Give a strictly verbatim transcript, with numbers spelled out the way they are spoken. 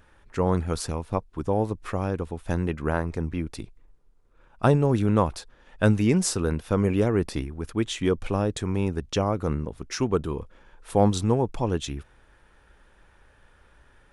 drawing herself up with all the pride of offended rank and beauty. "I know you not, and the insolent familiarity with which you apply to me the jargon of a troubadour forms no apology